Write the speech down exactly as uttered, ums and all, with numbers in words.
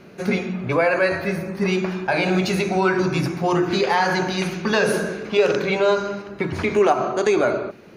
three divided by this three again which is equal to this forty as it is plus here three न fifty-two ला जातो की बघ